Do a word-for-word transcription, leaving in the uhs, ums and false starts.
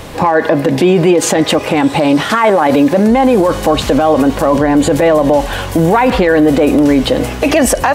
part of the Be the Essential campaign, highlighting the many workforce development programs available right here in the Dayton region. It gives us